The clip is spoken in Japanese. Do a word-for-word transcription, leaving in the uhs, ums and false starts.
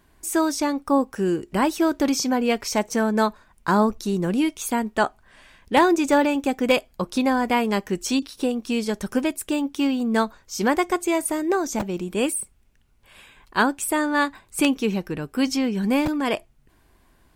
ソーシャン航空代表取締役社長の青木則之さんと、ラウンジ常連客で沖縄大学地域研究所特別研究員の島田克也さんのおしゃべりです。青木さんはせんきゅうひゃくろくじゅうよねん生まれ。